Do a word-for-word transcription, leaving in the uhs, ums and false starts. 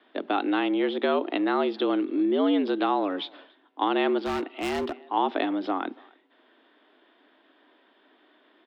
about nine years ago, and now he's doing millions of dollars on Amazon and off Amazon.